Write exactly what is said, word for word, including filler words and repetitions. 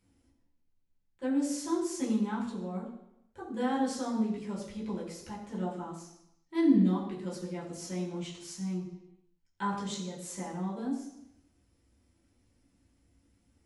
There is some singing afterward, but that is only because people expect it of us, and not because we have the same wish to sing. After she had said all this,